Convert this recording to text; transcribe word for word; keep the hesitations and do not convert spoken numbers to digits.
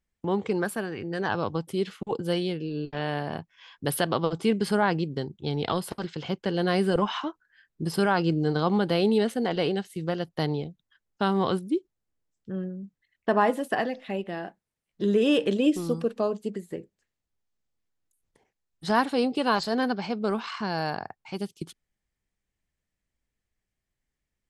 ممكن مثلا ان انا ابقى بطير فوق زي ال آه، بس ابقى بطير بسرعة جدا، يعني اوصل في الحتة اللي انا عايزة اروحها بسرعة جدا، غمض عيني مثلا الاقي نفسي في بلد تانية. فاهمة قصدي؟ مم. طب عايزة أسألك حاجة، ليه ليه مم. السوبر باور دي بالذات؟ مش عارفة، يمكن عشان انا بحب اروح آه، حتت كتير.